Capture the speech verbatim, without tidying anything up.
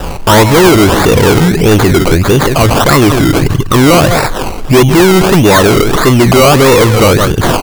Although it is said, answered the princess, I promise you, unless you'll bring some water from the grotto of darkness.